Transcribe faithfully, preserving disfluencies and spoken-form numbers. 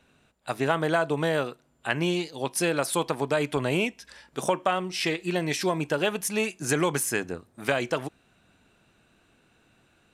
אבירם אלעד אומר, אני רוצה לעשות עבודה עיתונאית, בכל פעם שאילן ישוע מתערב אצלי, זה לא בסדר. וההתערבות...